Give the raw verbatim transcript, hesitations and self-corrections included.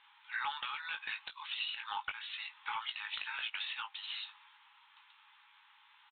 Landol est officiellement classé parmi les villages de Serbie.